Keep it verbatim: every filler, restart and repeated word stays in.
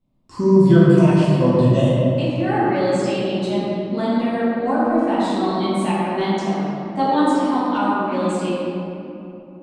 Prove your cash flow today. If you're a real estate agent, lender, or professional in Sacramento that wants to help our real estate